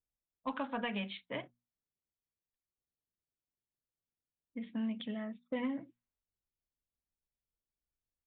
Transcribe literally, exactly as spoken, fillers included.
O kafada geçti. Kesinlikle. Senin